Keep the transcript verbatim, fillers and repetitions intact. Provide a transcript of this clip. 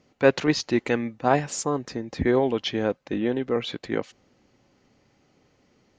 Patristic and Byzantine theology at the University of